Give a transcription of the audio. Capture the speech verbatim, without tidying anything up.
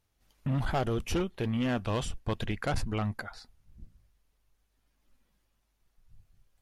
Un jarocho tenía dos potricas blancas.